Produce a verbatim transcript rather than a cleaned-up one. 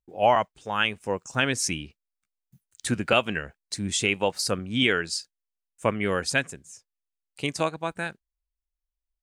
are applying for clemency to the governor to shave off some years from your sentence. Can you talk about that?